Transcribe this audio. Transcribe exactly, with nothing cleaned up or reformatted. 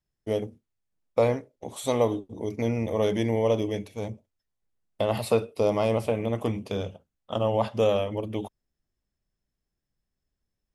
بالي. فاهم؟ وخصوصا لو بيبقوا اتنين قريبين وولد وبنت، فاهم؟ يعني حصلت معايا مثلا ان انا كنت انا وواحده برضو